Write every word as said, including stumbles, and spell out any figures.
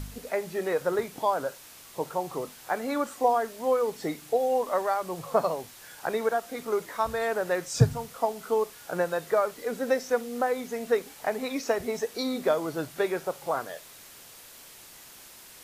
engineer, the lead pilot for Concorde, and he would fly royalty all around the world. And he would have people who would come in and they'd sit on Concorde and then they'd go. It was this amazing thing. And he said his ego was as big as the planet.